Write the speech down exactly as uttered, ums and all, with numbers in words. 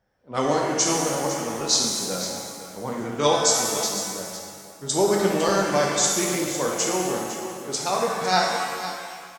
And I want your children, I want you to listen to that. I want your adults to listen to that. Because what we can learn by speaking to our children is how to pack